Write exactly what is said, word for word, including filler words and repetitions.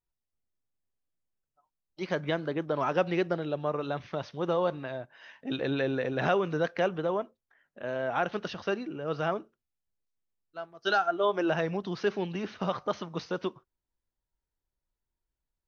دي كانت جامده جدا، وعجبني جدا لما لما اسمه إيه ده هو ان ال- ال- ال- الهاوند ده الكلب دون. آه، عارف انت الشخصيه دي اللي هو ذا هاوند، لما طلع قال لهم اللي هيموت وسيفه نضيف هغتصب جثته.